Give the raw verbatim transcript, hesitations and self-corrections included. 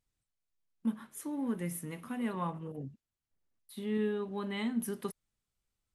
まあ、そうですね。彼はもうじゅうごねんずっと